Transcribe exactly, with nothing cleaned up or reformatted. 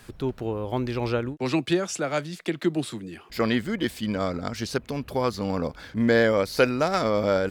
photos pour rendre des gens jaloux. Pour Jean-Pierre, cela ravive quelques bons souvenirs. J'en ai vu des finales, hein. J'ai soixante-treize ans alors. Mais euh, celle-là, euh,